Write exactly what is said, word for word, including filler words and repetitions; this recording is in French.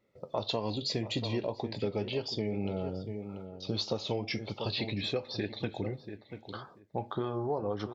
À Tarazout, c'est une petite ville à côté d'Agadir. C'est une, euh, c'est une station où tu peux pratiquer du surf. C'est très connu. Donc euh, voilà, je